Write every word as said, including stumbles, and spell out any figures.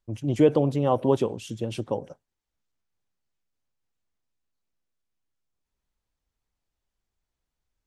你你觉得东京要多久时间是够的？